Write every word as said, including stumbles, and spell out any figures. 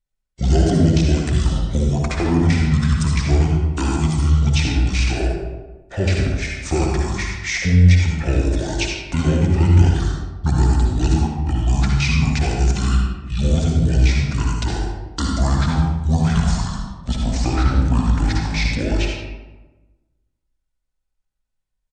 Without the ones like you, who were turning the defense running, everything would suddenly stop. Hospitals, factories, schools, and power plants, they all depend on you. No matter the weather, emergency, or time of day, you're the ones who get it done. At Grainger, we're here for you, with professional grade industrial supplies.